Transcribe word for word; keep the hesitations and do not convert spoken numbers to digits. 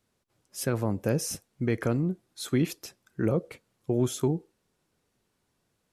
Cervantes, Bacon, Swift, Locke, Rousseau.